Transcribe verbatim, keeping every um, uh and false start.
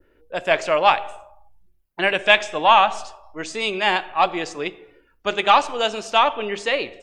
affects our life. And it affects the lost. We're seeing that, obviously. But the gospel doesn't stop when you're saved.